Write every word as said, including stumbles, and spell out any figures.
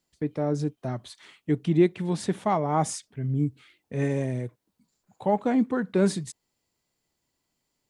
respeitar as etapas. Eu queria que você falasse para mim, eh, qual que é a importância de